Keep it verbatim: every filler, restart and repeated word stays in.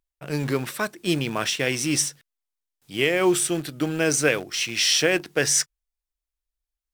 îngânfat inima și ai zis: eu sunt Dumnezeu și șed pe